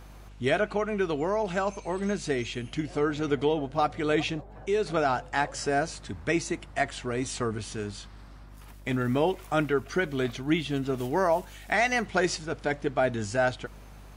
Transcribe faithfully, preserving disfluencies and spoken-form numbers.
Yet, according to the World Health Organization, two-thirds of the global population is without access to basic X-ray services. In remote, underprivileged regions of the world and in places affected by disaster,